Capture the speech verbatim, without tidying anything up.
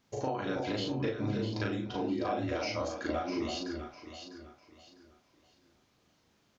Aufbau einer flächendeckenden Territorialherrschaft gelang nicht.